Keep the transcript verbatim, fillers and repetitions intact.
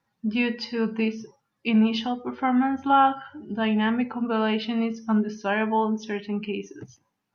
Due to this initial performance lag, dynamic compilation is undesirable in certain cases.